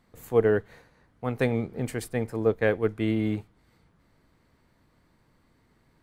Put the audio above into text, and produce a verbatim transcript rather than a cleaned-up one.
footer. One thing interesting to look at would be